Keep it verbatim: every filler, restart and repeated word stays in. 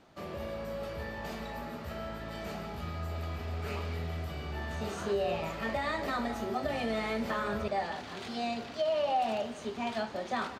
谢谢。好的，那我们请工作人员帮这个旁边耶一起拍个合照。